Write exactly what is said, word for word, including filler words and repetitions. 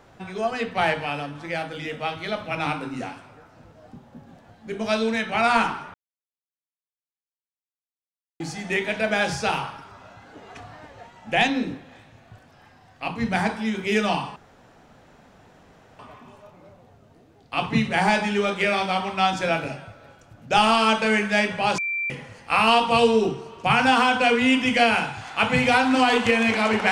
කිව්වම එපා එපා ලම්සිගේ හතලිය එපා කියලා පනහට ගියා. ඉතින් මොකද උනේ පනහ? විසි දෙකට බැස්සා. දැන් අපි පැහැදිලිව කියනවා අපි පැහැදිලිව කියනවා තමුන්නාන්සලට දහඅට වෙනිදායි පස්සේ ආපහු පනහට වී ටික අපි ගන්නවයි කියන එක අපි